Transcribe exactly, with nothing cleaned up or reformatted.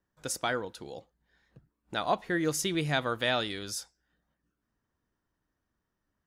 the spiral tool. Now up here you'll see we have our values.